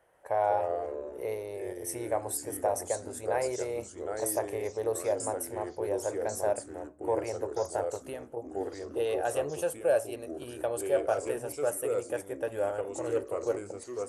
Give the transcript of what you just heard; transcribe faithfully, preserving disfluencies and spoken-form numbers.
Acá, Acá, eh, si eh, digamos que si estabas digamos quedando si sin estabas quedando aire, sin hasta qué aire, velocidad hasta máxima qué podías velocidad alcanzar máxima podías corriendo por alcanzar tanto tiempo. corriendo Eh, por hacían tanto muchas pruebas y, tiempo. en- y digamos que Eh, aparte de hacían esas muchas pruebas pruebas y, técnicas que te y ayudaban a digamos que conocer tu aparte de cuerpo, esas pruebas